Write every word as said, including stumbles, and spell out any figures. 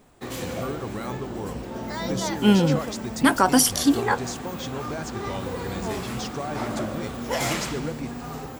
うん、なんか私気になっ